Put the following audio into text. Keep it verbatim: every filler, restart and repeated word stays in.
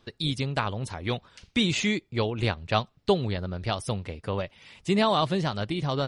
易经大龙采用，必须有两张动物园的门票送给各位。今天我要分享的第一条段